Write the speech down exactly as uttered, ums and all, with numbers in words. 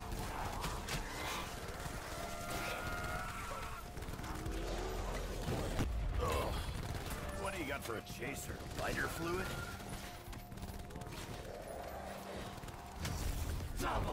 What do you got for a chaser? Lighter fluid? Double